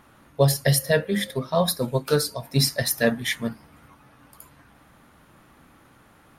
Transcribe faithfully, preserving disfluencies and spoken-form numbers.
was established to house the workers of this establishment.